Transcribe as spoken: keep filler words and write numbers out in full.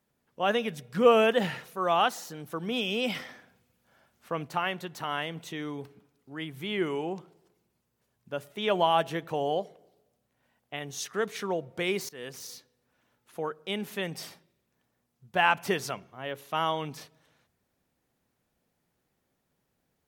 Well, I think it's good for us and for me from time to time to review the theological and scriptural basis for infant baptism. I have found